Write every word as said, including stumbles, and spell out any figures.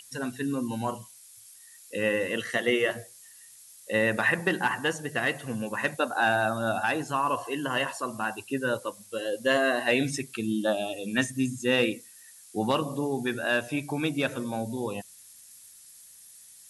مثلا فيلم الممر، آه، الخلية. آه، بحب الأحداث بتاعتهم، وبحب أبقى عايز أعرف إيه اللي هيحصل بعد كده. طب ده هيمسك ال- الناس دي إزاي؟ وبرضه بيبقى في كوميديا في الموضوع يعني.